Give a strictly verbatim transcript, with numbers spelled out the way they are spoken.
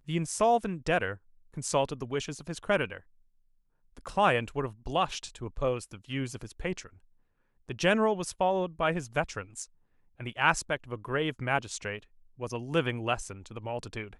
The insolvent debtor consulted the wishes of his creditor. The client would have blushed to oppose the views of his patron. The general was followed by his veterans, and the aspect of a grave magistrate was a living lesson to the multitude.